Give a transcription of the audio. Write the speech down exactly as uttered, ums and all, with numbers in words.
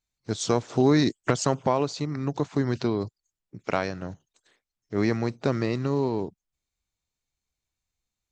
Eu só fui pra São Paulo, assim, nunca fui muito em praia, não. Eu ia muito também no,